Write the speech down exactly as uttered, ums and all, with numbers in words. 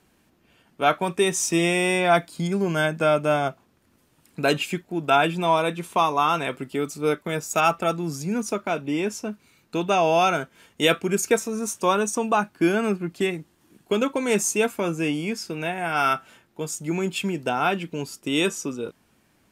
vai acontecer aquilo, né, da, da, da dificuldade na hora de falar, né, porque você vai começar a traduzir na sua cabeça toda hora, e é por isso que essas histórias são bacanas, porque quando eu comecei a fazer isso, né, a conseguir uma intimidade com os textos,